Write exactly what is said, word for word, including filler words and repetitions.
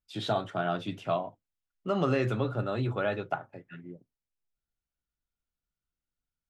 去上传，然后去挑，那么累，怎么可能一回来就打开相机？